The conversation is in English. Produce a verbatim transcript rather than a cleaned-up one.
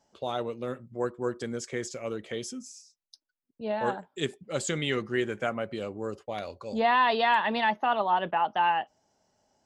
apply what learned worked worked in this case to other cases? Yeah. Or if assuming you agree that that might be a worthwhile goal. Yeah, yeah. I mean, I thought a lot about that